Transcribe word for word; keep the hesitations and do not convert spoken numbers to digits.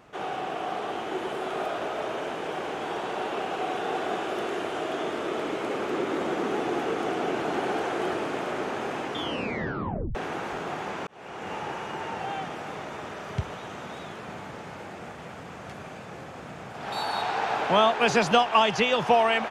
Well, this is not ideal for him.